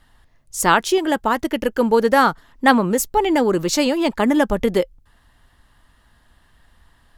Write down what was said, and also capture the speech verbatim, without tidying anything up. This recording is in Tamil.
சாட்சியங்கள பாத்துக்கிட்டு இருக்கும்போது தான் நாம மிஸ் பண்ணின ஒரு விஷயம் என் கண்ணுல பட்டுது.